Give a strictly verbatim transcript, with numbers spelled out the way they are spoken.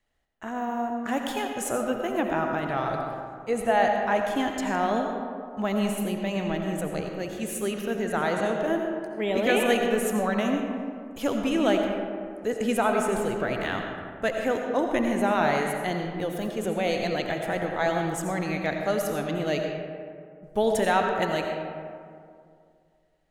Uh, I can't. So the thing about my dog is that I can't tell when he's sleeping and when he's awake. Like, he sleeps with his eyes open. Really? Because, like, this morning, he'll be like, this, he's obviously asleep right now. But he'll open his eyes and you'll think he's awake. And, like, I tried to rile him this morning. I got close to him and he, like, bolted up and, like,